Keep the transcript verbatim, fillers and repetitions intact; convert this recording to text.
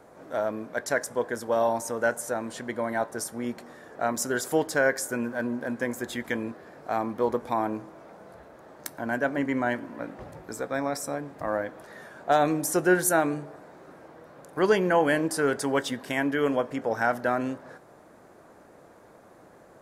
um, a textbook as well, so that's um, should be going out this week. Um, so there's full text and, and, and things that you can um, build upon. And that may be my, is that my last slide? All right. Um, so there's um, really no end to, to what you can do and what people have done.